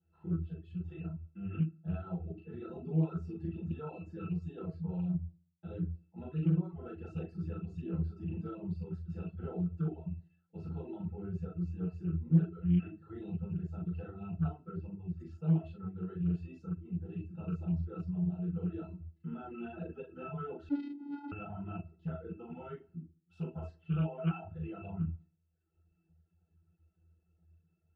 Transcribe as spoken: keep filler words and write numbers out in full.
tjugotre. Mm. Eh, och redan då så tycker inte jag att Seattle Seahawks var, eller om man blickar tillbaka på vecka sex och Seattle Seahawks så tycker inte jag de såg speciellt bra ut då. Och så kollar man på hur Seattle Seahawks ser ut nu. Mm. Skillnad från till exempel Carolina Panthers som de sista matcherna under regular season inte riktigt hade samspel som man hade i början. Men det, det har ju också det här med att de var ju så pass klara redan